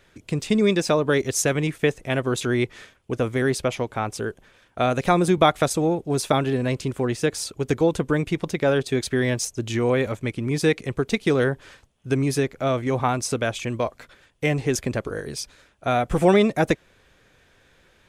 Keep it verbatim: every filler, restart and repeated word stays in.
continuing to celebrate its seventy-fifth anniversary with a very special concert. Uh, the Kalamazoo Bach Festival was founded in nineteen forty-six with the goal to bring people together to experience the joy of making music, in particular, the music of Johann Sebastian Bach and his contemporaries. Uh, performing at the